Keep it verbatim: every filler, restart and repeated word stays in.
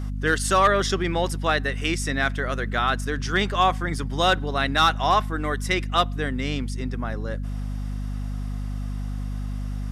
Their sorrow shall be multiplied that hasten after other gods. Their drink offerings of blood will I not offer, nor take up their names into my lip.